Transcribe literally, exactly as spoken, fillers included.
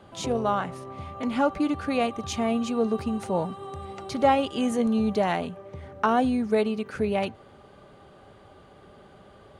your life and help you to create the change you are looking for. Today is a new day. Are you ready to create